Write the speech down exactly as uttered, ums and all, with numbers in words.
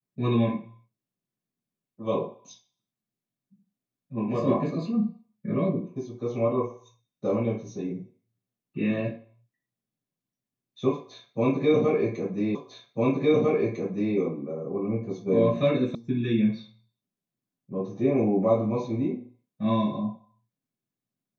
ولا مرة. غلط. هو كسب مرة الكاس واحدة. اصلا؟ يا راجل. كسب كاس مرة في تمانية وتسعين. ياه. شفت؟ هو انت كده طب فرقك قد ايه؟ هو انت كده فرقك قد ايه ولا ولا مين هو كسبان؟ فرق فصل ليا مثلا. نقطتين وبعد المصري دي. اه اه.